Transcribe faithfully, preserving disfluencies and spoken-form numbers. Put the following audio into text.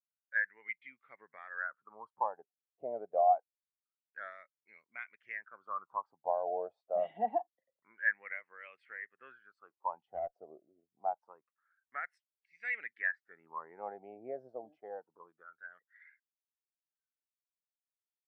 and when we do cover Battlerat, for the most part, it's King of the Dot. Uh, you know, Matt McCann comes on and talks about Bar Wars stuff and whatever else, right? But those are just like fun chats. Matt's like, Matt's he's not even a guest anymore. You know what I mean? He has his own chair at the building downtown.